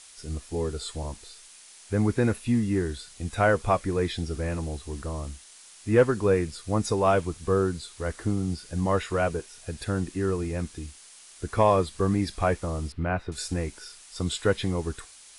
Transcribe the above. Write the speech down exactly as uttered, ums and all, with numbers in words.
in the Florida swamps. Then within a few years, entire populations of animals were gone. The Everglades, once alive with birds, raccoons, and marsh rabbits, had turned eerily empty. The cause, Burmese pythons, massive snakes, some stretching over